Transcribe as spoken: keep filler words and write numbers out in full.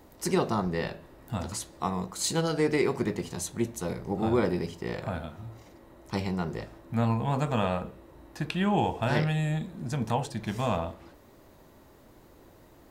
次のターンで、はい、なんかあの品田でよく出てきたスプリッツァーがごこぐらい出てきて、はいはいはい、大変なんで。なるほど、まあ、だから敵を早めに全部倒していけば、はい、